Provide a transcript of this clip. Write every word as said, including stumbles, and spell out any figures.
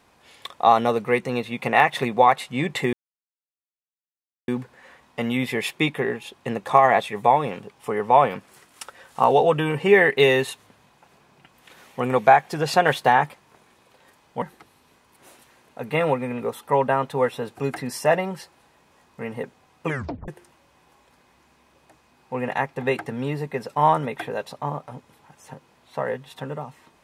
Uh, another great thing is you can actually watch YouTube and use your speakers in the car as your volume for your volume. Uh, what we'll do here is we're going to go back to the center stack. We're, again, we're going to go scroll down to where it says Bluetooth settings. We're going to hit Bluetooth. We're going to activate the music is on. Make sure that's on. Oh, sorry, I just turned it off.